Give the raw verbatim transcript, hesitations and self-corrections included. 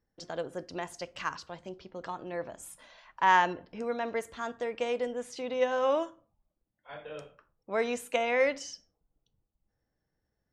that it was a domestic cat, but I think people got nervous. Um, who remembers Panthergate in the studio? I do. Were you scared?